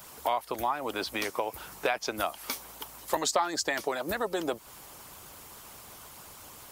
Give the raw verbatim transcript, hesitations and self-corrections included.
off the line with this vehicle, that's enough. From a styling standpoint, I've never been the